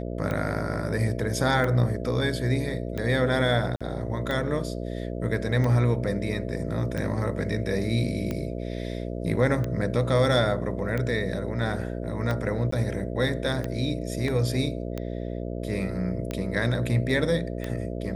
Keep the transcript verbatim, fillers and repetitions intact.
para desestresarnos y todo eso. Y dije, le voy a hablar a, a Juan Carlos porque tenemos algo pendiente, ¿no? Tenemos algo pendiente ahí y, y bueno, me toca ahora proponerte algunas, algunas preguntas y respuestas y sí o sí, quien, quien gana, quien pierde, quien